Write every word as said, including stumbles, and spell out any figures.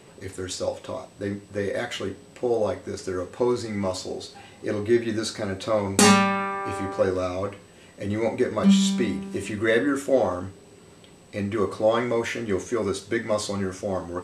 if they're self-taught. They, they actually pull like this. They're opposing muscles. It'll give you this kind of tone if you play loud, and you won't get much speed. If you grab your forearm and do a clawing motion, you'll feel this big muscle in your forearm work.